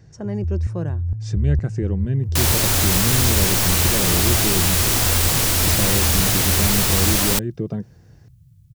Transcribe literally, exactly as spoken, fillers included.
σαν να είναι η πρώτη φορά. Σε μια καθιερωμένη και υπεραξιωμένη ραδιοφωνική παραγωγή που είτε στα ραδιοφωνικά τραγούδια είτε όταν